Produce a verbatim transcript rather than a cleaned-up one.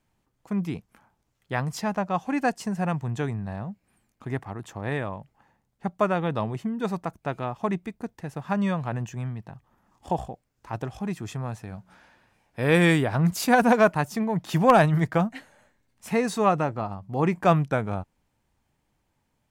쿤디, 양치하다가 허리 다친 사람 본 적 있나요? 그게 바로 저예요. 혓바닥을 너무 힘줘서 닦다가 허리 삐끗해서 한의원 가는 중입니다. 허허, 다들 허리 조심하세요. 에이, 양치하다가 다친 건 기본 아닙니까? 세수하다가, 머리 감다가.